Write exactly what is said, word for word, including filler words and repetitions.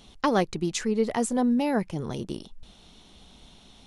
I like to be treated as an American lady.